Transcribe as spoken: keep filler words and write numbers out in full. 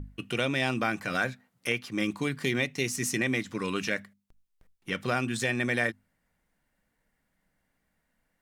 Tutturamayan bankalar ek menkul kıymet tesisine mecbur olacak. Yapılan düzenlemeler